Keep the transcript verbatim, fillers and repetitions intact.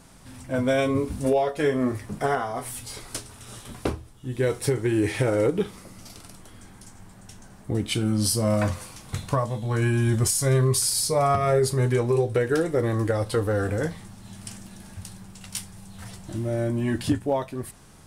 And then walking aft, you get to the head, which is uh, probably the same size, maybe a little bigger than in Gato Verde. And then you keep walking